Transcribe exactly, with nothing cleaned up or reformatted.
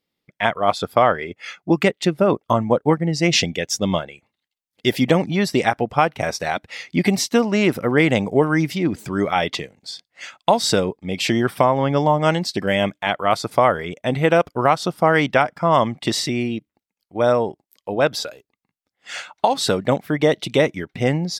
at Rossafari will get to vote on what organization gets the money. If you don't use the Apple Podcast app, you can still leave a rating or review through iTunes. Also, make sure you're following along on Instagram at Rossafari and hit up rossafari dot com to see, well, a website. Also, don't forget to get your pins,